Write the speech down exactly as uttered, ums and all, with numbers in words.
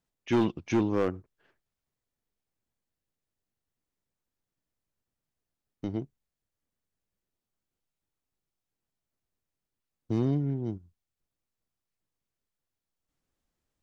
Jules, Jules Verne. Hı hı. Hmm.